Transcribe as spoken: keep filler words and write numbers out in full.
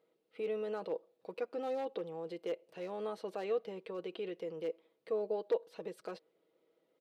フィルムなど顧客の用途に応じて多様な素材を提供できる点で競合と差別化し